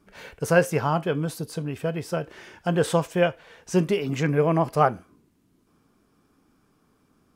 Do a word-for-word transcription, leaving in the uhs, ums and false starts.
Das heißt, die Hardware müsste ziemlich fertig sein. An der Software sind die Ingenieure noch dran.